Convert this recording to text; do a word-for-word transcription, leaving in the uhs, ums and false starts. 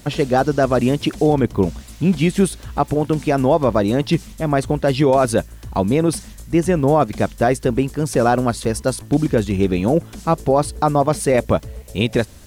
a chegada da variante Ômicron. Indícios apontam que a nova variante é mais contagiosa. Ao menos dezenove capitais também cancelaram as festas públicas de Réveillon após a nova cepa. Entre as